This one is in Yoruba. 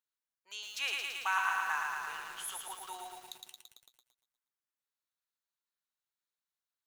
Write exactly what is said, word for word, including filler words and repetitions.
Niger pààlà pẹ̀lú Sokoto.